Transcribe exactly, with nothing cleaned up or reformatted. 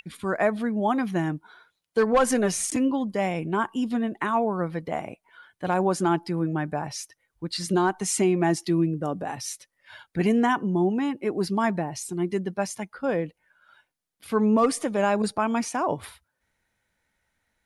for every one of them, there wasn't a single day, not even an hour of a day, that I was not doing my best, which is not the same as doing the best. But in that moment, it was my best, and I did the best I could. For most of it, I was by myself.